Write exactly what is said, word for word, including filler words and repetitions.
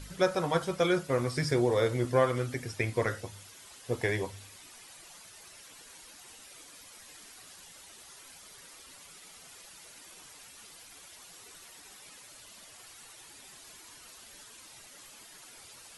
plátano macho tal vez, pero no estoy seguro. Es muy probablemente que esté incorrecto lo que digo.